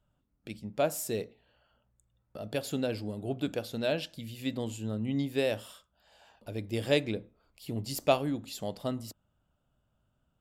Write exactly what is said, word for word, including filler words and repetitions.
Peckinpah, c'est un personnage ou un groupe de personnages qui vivaient dans un univers avec des règles qui ont disparu ou qui sont en train de disparaître.